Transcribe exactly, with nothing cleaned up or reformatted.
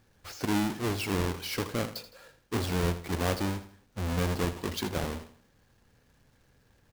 through Israel Shochet, Israel Giladi, and Mendel Portugal.